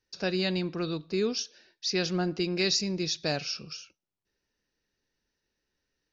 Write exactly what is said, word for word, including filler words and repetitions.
estarien improductius si es mantinguessin dispersos.